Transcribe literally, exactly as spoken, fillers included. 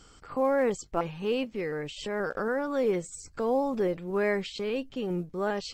Chorus behavior. Sure, early is scolded where shaking blush.